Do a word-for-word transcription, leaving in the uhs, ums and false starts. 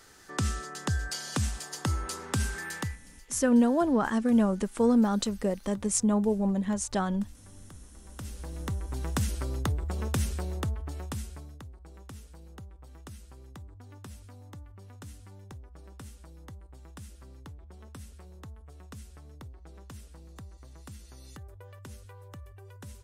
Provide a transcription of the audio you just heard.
So no one will ever know the full amount of good that this noble woman has done.